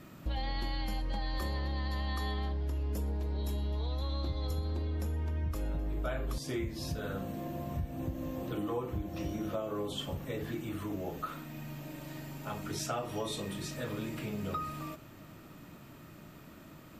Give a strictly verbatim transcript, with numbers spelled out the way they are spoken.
The Bible says um, the Lord will deliver us from every evil work and preserve us unto his heavenly kingdom.